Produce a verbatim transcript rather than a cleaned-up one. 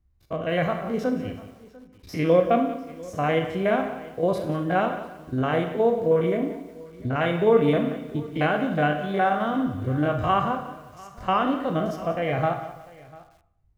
प्रत्ययः अपि सन्ति Psilotum Cyathea Osmunda lycopodium Lygodium इत्यादि जातीयानां दुर्लभाः स्थानिकवनस्पतयः